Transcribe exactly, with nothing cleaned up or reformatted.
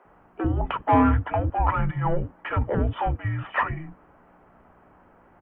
Owned by Global Radio, can also be streamed.